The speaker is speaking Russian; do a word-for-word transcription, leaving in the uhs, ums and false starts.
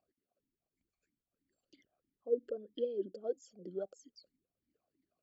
open air двадцать двадцать